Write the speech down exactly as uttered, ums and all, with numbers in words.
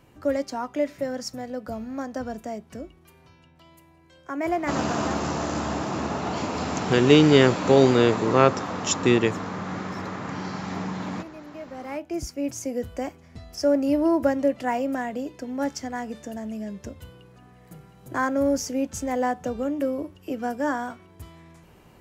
ಕೂಡ chocolate flavour smell gum ಅಂತ ಬರ್ತಾ ಇತ್ತು. ಆಮೇಲೆ ನಾನು линия полный Влад четыре. ನಿಮಗೆ ವೆರೈಟಿ ಸ್ವೀಟ್ ಸಿಗುತ್ತೆ, ಸೊ ನೀವು ಬಂದು ಟ್ರೈ ಮಾಡಿ. ತುಂಬ ಚೆನ್ನಾಗಿತ್ತು ನನಗಂತೂ. ನಾನು ಸ್ವೀಟ್ಸ್ನೆಲ್ಲ ತಗೊಂಡು ಇವಾಗ